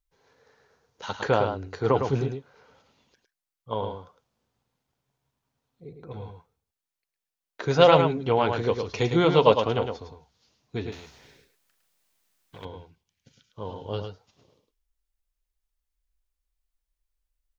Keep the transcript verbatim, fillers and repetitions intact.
다크한 그런 분위기. 어, 어. 그 사람 영화에 그게 없어. 개그 요소가 전혀 없어. 그지? 어, 어, 어,